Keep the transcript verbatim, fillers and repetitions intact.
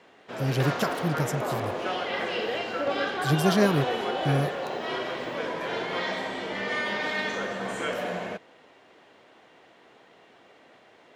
Euh, j'avais quarante mille personnes qui venaient. J'exagère, mais... Euh,